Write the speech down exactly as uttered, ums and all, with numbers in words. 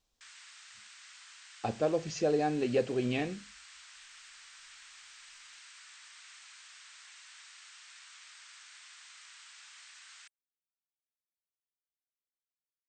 Atal ofizialean lehiatu ginen,